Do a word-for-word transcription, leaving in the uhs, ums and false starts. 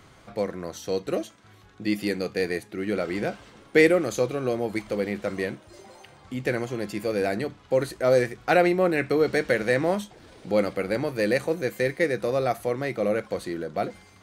por nosotros, diciendo te destruyo la vida, pero nosotros lo hemos visto venir también y tenemos un hechizo de daño. Por, a ver, ahora mismo en el PvP perdemos, bueno, perdemos de lejos, de cerca y de todas las formas y colores posibles, ¿vale?